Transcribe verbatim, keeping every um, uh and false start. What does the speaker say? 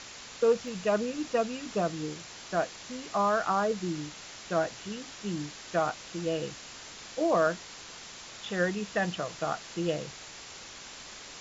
Go to w w w dot triv dot g c dot c a or charity central dot c a.